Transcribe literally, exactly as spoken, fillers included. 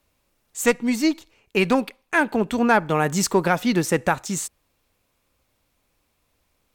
Cette musique est donc incontournable dans la discographie de cet artiste.